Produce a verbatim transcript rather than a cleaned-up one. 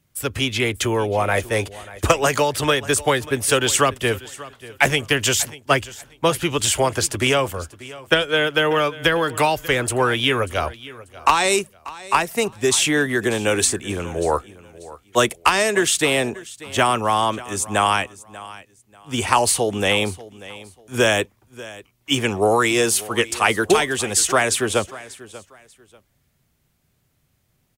It's the P G A Tour one, I think. But, like, ultimately, at this point, it's been so disruptive. I think they're just, like, most people just want this to be over. There, there, there were there were golf fans were a year ago. I, I think this year you're going to notice it even more. Like, I understand Jon Rahm is not the household name that even Rory is. Forget Tiger. Tiger's in a stratosphere zone.